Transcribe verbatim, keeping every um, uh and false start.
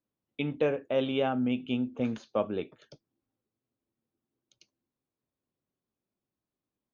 inter alia making things public.